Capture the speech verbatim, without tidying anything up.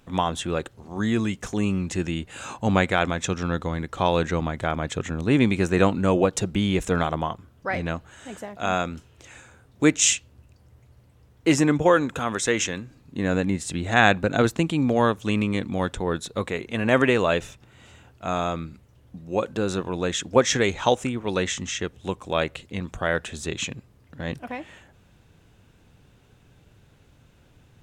moms who like really cling to the, oh my God, my children are going to college. Oh my God, my children are leaving, because they don't know what to be if they're not a mom. Right. You know? Exactly. Um, which is an important conversation, you know, that needs to be had. But I was thinking more of leaning it more towards, okay, in an everyday life, um, what does a relation, what should a healthy relationship look like in prioritization, right? Okay.